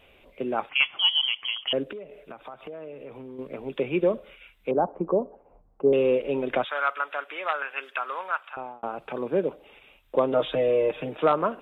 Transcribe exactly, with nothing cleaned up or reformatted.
en la del pie. La fascia es un, es un tejido elástico que en el caso de la planta del pie va desde el talón hasta, hasta los dedos. Cuando se, se inflama,